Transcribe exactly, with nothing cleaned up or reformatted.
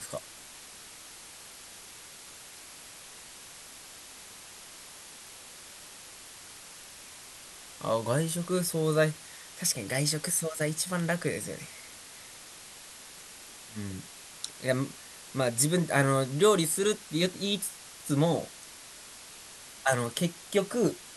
か。あ、外食惣菜。確かに外食惣菜一番楽ですよね。うん。いや、まあ自分、あの、料理するって言いつつも、あの、結局、